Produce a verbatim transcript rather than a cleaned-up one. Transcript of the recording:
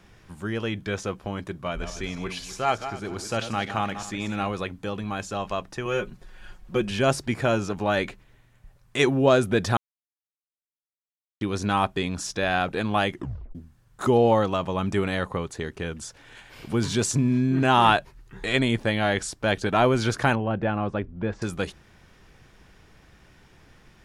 really disappointed by the scene, which sucks because it was such an iconic scene and I was like building myself up to it. But just because of like, it was the time she was not being stabbed and like gore level, I'm doing air quotes here, kids, was just not anything I expected. I was just kind of let down. I was like, this is the